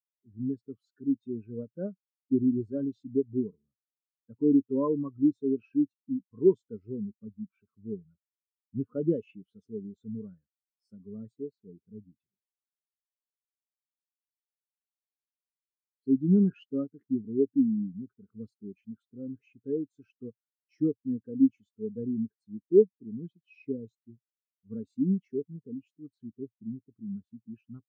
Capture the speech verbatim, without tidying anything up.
вместо вскрытия живота перерезали себе горло. Такой ритуал могли совершить и просто жены погибших воинов, не входящие в сословие самураев, с согласия своих родителей. В Соединенных Штатах, Европе и некоторых восточных странах считается, что четное количество даримых цветов приносит счастье. В России четное количество цветов принято приносить лишь на